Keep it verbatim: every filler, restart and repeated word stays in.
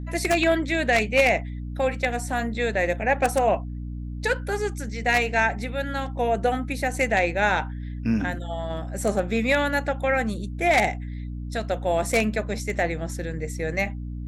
私がよんじゅう代で、かおりちゃんがさんじゅう代だから、やっぱそう、ちょっとずつ時代が、自分のこう、ドンピシャ世代が、うん、あの、そうそう、微妙なところにいて、ちょっとこう、選曲してたりもするんですよね。